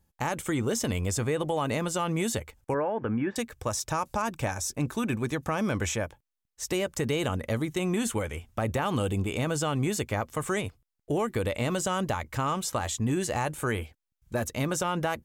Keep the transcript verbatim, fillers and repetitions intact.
Ad-free listening is available on Amazon Music for all the music plus top podcasts included with your Prime membership. Stay up to date on everything newsworthy by downloading the Amazon Music app for free or go to amazon.com slash news ad free. That's amazon.com